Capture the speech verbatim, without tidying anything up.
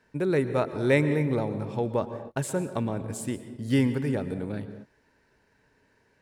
ꯗ ꯂꯩꯕ ꯂꯦꯡ-ꯂꯦꯡ ꯂꯥꯎꯅ ꯍꯧꯕ ꯑꯁꯪ-ꯑꯃꯥꯟ ꯑꯁꯤ ꯌꯦꯡꯕꯗ ꯌꯥꯝꯅ ꯅꯨꯡꯉꯥꯏ꯫